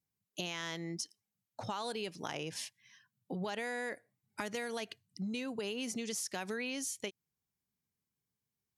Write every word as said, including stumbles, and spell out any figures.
and quality of life, what are, are there like new ways, new discoveries that